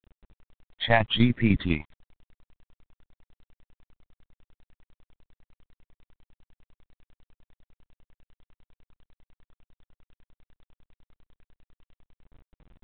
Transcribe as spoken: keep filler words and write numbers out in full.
ChatGPT.